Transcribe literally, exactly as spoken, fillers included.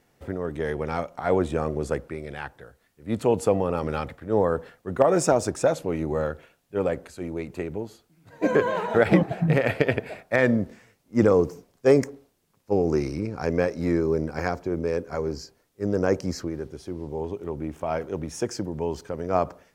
Entrepreneur, Gary, when I, I was young, was like being an actor. If you told someone I'm an entrepreneur, regardless how successful you were, they're like, so you wait tables? Right? And, you know, thankfully, I met you, and I have to admit, I was in the Nike suite at the Super Bowls. It'll be five, it'll be six Super Bowls coming up,